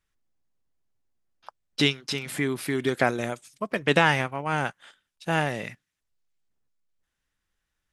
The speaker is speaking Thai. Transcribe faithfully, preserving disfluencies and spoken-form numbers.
จริงจริงฟิลฟิลเดียวกันเลยครับว่าเป็นไปได้ครับเพราะว่าใช่